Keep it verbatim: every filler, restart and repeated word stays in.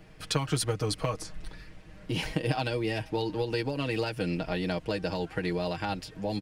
Talk to us about those pots. Yeah, I know, yeah. Well, well, the one on eleven, uh, you know, I played the hole pretty well. I had one